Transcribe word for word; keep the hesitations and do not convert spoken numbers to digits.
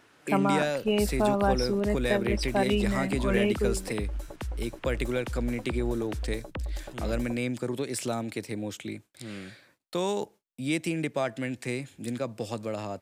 India से जो collaborated या यहाँ के जो रेडिकल्स थे, एक पर्टिकुलर कम्युनिटी के वो लोग थे, अगर मैं नेम करूँ तो इस्लाम के थे मोस्टली। तो ये तीन डिपार्टमेंट थे जिनका बहुत बड़ा हाथ